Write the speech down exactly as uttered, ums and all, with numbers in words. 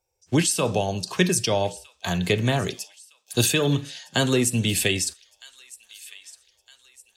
which saw Bond quit his job and get married. The film and Lazenby faced